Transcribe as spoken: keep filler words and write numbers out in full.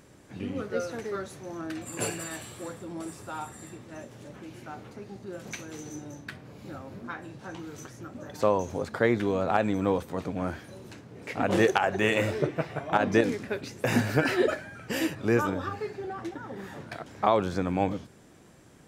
You were the first one on that fourth and one stop to get that, that big stop. Take me through that play and then, you know, how you, how you ever snuck that. So what's crazy was I didn't even know it was fourth and one. I did. I didn't. I didn't. Listen. How, how did you not know? I was just in the moment.